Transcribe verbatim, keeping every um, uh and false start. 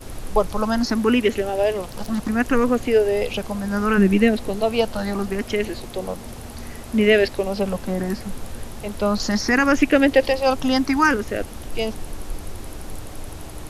bueno, por lo menos en Bolivia se llamaba eso. Mi primer trabajo ha sido de recomendadora de videos, cuando había todavía los V H S, o tú no, ni debes conocer lo que era eso. Entonces era básicamente atención al cliente igual, o sea, tienes